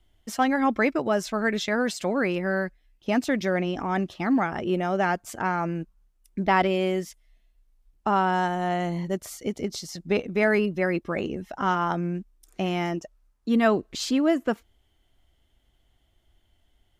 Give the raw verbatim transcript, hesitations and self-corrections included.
telling her how brave it was for her to share her story, her cancer journey on camera. You know, that's um, that is uh, that's it, it's just very, very brave. Um, and you know, she was the